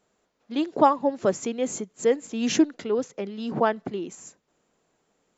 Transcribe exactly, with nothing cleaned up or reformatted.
Ling Kwang Home for Senior Citizens Yishun Close and Li Hwan Place